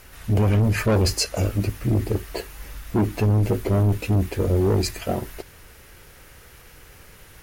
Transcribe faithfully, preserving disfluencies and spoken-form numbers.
Barren forests are depleted, which turns the planet into a waste ground.